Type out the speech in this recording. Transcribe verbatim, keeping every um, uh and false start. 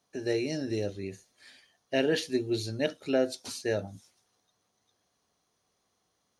Dayen di rrif, arrac deg uzniq la ttqessiren.